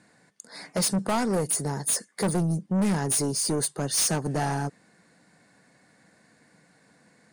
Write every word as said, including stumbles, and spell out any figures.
Esmu pārliecināts, ka viņi neatzīs jūs par savu dēlu.